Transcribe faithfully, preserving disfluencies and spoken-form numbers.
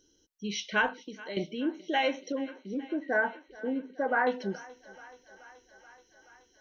Die Stadt ist ein Dienstleistungs-, Wissenschaft- und Verwaltungszentrum.